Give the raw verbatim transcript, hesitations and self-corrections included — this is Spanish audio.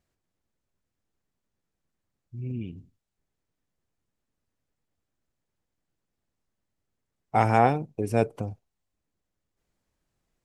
Mm. Ajá, exacto.